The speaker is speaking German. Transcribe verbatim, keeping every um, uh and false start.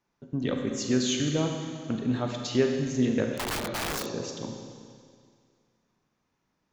die Offiziersschüler und inhaftierten sie in der Petersfestung.